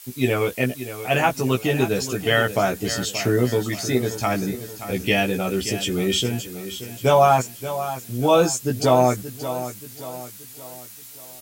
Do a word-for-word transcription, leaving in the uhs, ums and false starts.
you know, and you know, I'd have to look into this to verify if this is true, but we've seen this time and again in other situations. They'll ask, was the dog